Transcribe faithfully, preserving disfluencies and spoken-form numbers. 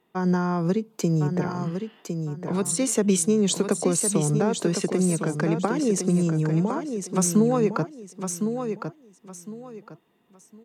Анавриттинидра. Вот здесь объяснение, что вот такое сон, да, то есть это некое колебание, изменение ума, в основе, в основе, в основе